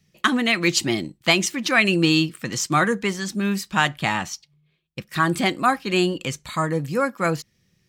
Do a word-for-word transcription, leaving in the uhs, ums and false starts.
I'm Annette Richmond. Thanks for joining me for the Smarter Business Moves podcast. If content marketing is part of your growth,